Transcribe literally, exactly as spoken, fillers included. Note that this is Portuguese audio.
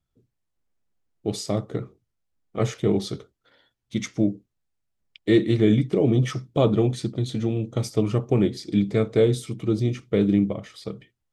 Osaka, acho que é Osaka, que tipo, e- ele é literalmente o padrão que você pensa de um castelo japonês. Ele tem até a estruturazinha de pedra embaixo, sabe?